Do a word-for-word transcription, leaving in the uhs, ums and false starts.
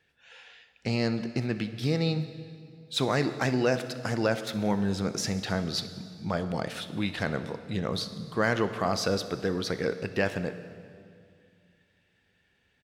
And in the beginning, so I, I left I left Mormonism at the same time as my wife. We kind of, you know, it was a gradual process, but there was like a, a definite